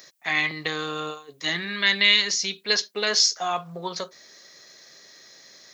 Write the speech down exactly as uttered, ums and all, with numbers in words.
and then मैंने C plus plus आप बोल सकते